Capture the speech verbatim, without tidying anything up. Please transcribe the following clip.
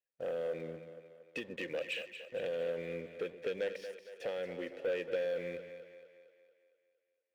Um, didn't do much. Um, but the next time we played them,